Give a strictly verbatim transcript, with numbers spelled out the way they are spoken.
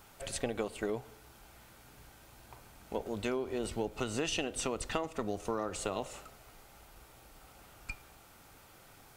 it's going to go through. What we'll do is we'll position it so it's comfortable for ourselves.